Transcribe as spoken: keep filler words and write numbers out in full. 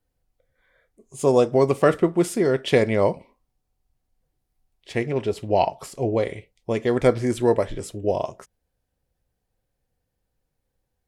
So, like, one of the first people we see are Chanyeol. Chanyeol just walks away. Like, every time he sees the robot, he just walks.